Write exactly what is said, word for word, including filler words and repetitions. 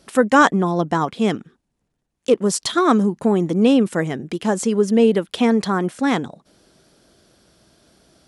forgotten all about him. It was Tom who coined the name for him because he was made of Canton flannel.